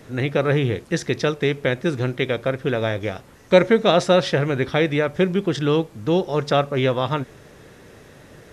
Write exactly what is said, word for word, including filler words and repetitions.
नहीं कर रही है। इसके चलते पैंतीस घंटे का कर्फ्यू लगाया गया। कर्फ्यू का असर शहर में दिखाई दिया, फिर भी कुछ लोग दो और चार पहिया वाहन